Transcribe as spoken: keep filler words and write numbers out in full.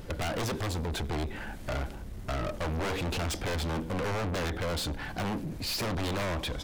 about, is it possible to be uh, uh, a working class person, an ordinary person, and still be an artist?